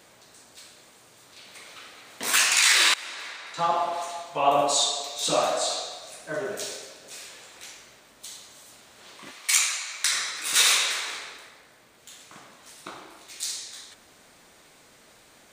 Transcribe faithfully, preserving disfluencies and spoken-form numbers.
Top, bottoms, sides, everything.